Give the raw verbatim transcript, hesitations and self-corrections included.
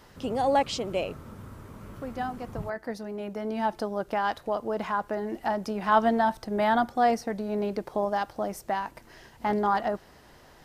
Election day. If we don't get the workers we need, then you have to look at what would happen. Uh, do you have enough to man a place, or do you need to pull that place back and not open?